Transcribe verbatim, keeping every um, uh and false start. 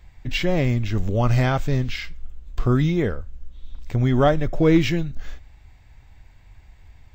change of one half inch per year. Can we write an equation